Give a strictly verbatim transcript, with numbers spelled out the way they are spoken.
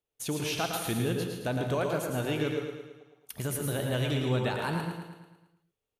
stattfindet, dann bedeutet das in der Regel, ist das in der Regel nur der An